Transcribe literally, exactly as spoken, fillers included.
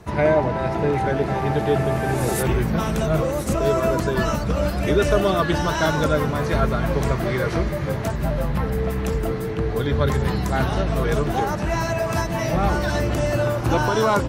छाया भने जस्तै कहिले इन्टरटेनमेन्ट पनि जरुरी छ हैन त्यही भएर चाहिँ हिजोसम्म अफिसमा काम गरेको मान्छे आज हामी पोख्न पुगिरहेको छौँ भोलि फर्किने प्लान छ हेरौँ के हुन्छ ल परिवार